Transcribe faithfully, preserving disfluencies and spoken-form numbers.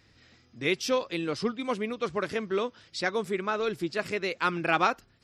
De hecho, en los últimos minutos, por ejemplo, se ha confirmado el fichaje de Amrabat,